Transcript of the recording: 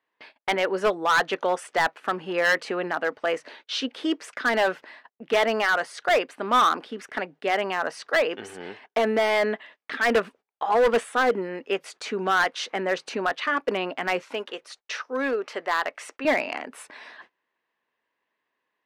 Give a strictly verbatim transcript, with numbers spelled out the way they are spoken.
and it was a logical step from here to another place. She keeps kind of getting out of scrapes. The mom keeps kind of getting out of scrapes, mm-hmm. and then kind of all of a sudden it's too much and there's too much happening. And I think it's true to that experience.